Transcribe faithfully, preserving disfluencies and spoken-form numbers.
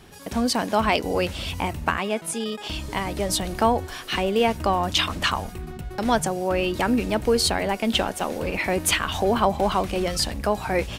通常都係會誒擺一支誒潤唇膏喺呢一個床頭，咁我就會飲完一杯水啦，跟住我就會去搽好厚好厚嘅潤唇膏去